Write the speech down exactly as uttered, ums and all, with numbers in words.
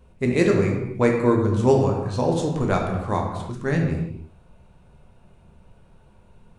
In Italy, white gorgonzola is also put up in crocks with brandy.